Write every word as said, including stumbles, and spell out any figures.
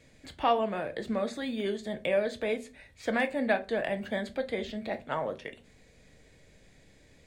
This polymer is mostly used in aerospace, semiconductor, and transportation technology.